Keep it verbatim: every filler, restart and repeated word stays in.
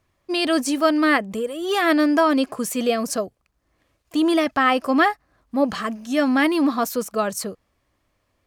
मेरो जीवनमा धेरै आनन्द अनि खुसी ल्याउँछौ। तिमीलाई पाएकोमा म भाग्यमानी महसुस गर्छु।